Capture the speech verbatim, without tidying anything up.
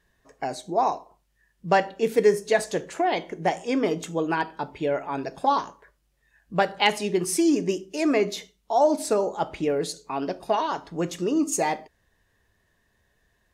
as well. But if it is just a trick, the image will not appear on the cloth. But as you can see, the image also appears on the cloth, which means that